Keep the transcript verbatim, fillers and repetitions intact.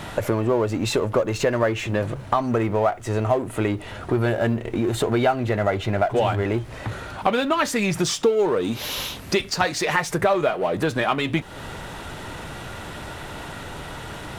a film as well, is that you sort of got this generation of unbelievable actors, and hopefully with a, a sort of a young generation of actors. Quite. Really. I mean, the nice thing is the story dictates it has to go that way, doesn't it? I mean.